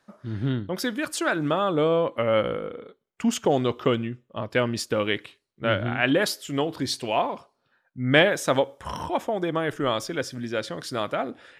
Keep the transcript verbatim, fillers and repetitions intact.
Mm-hmm. Donc, c'est virtuellement là, euh, tout ce qu'on a connu en termes historiques. Euh, mm-hmm. À l'Est, c'est une autre histoire, mais ça va profondément influencer la civilisation occidentale.